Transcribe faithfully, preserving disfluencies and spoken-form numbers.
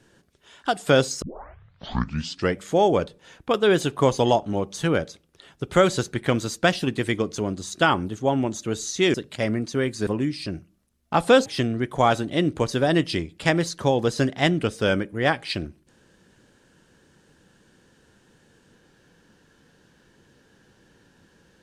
At first, pretty straightforward, but there is of course a lot more to it. The process becomes especially difficult to understand if one wants to assume that it came into evolution. Our first action requires an input of energy. Chemists call this an endothermic reaction.